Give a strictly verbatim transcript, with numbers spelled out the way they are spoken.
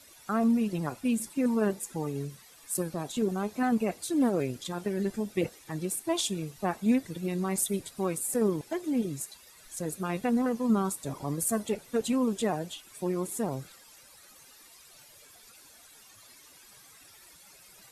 I'm reading out these few words for you, so that you and I can get to know each other a little bit, and especially that you could hear my sweet voice. So, at least, says my venerable master on the subject, but you'll judge for yourself.